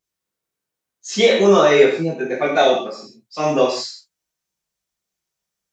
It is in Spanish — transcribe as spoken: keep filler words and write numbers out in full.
Sí, uno de ellos, fíjate, te falta otro, sí. Son dos.